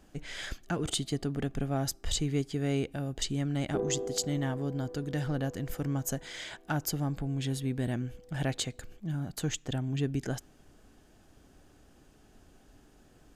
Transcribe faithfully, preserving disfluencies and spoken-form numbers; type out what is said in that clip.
A určitě to bude pro vás přívětivý, příjemný a užitečný návod na to, kde hledat informace a co vám pomůže s výběrem hraček, což teda může být